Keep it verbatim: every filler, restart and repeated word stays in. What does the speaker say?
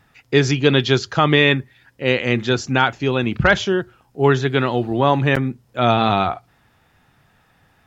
Is he going to just come in and, and just not feel any pressure, or is it going to overwhelm him? Uh,